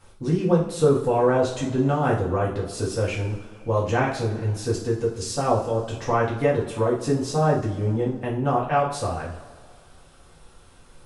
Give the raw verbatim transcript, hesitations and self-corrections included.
Lee went so far as to deny the right of secession, while Jackson insisted that the South ought to try to get its rights inside the Union and not outside.